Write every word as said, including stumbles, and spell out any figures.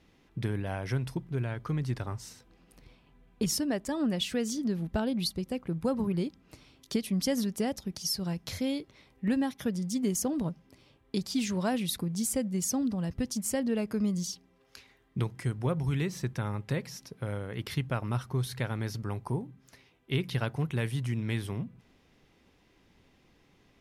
de la jeune troupe de la Comédie de Reims. Et ce matin, on a choisi de vous parler du spectacle Bois brûlé, qui est une pièce de théâtre qui sera créée le mercredi dix décembre et qui jouera jusqu'au dix-sept décembre dans la petite salle de la Comédie. Donc Bois brûlé, c'est un texte euh, écrit par Marcos Carames Blanco et qui raconte la vie d'une maison.